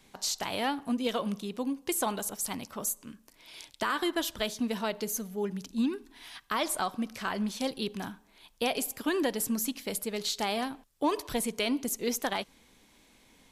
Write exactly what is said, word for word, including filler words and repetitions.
Steyr und ihrer Umgebung besonders auf seine Kosten. Darüber sprechen wir heute sowohl mit ihm als auch mit Karl Michael Ebner. Er ist Gründer des Musikfestivals Steyr und Präsident des Österreich.